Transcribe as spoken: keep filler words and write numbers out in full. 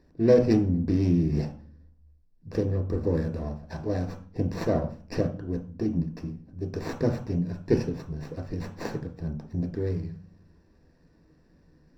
Let him be. General Pervoyedov at last himself checked with dignity the disgusting officiousness of his sycophant in the grave.